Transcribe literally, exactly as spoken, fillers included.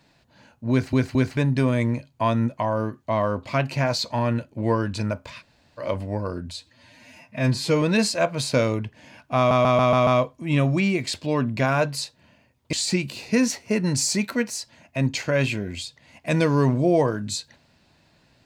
with with with been doing on our our podcasts on words and the power of words. And so in this episode, uh, you know, we explored God's seek his hidden secrets and treasures and the rewards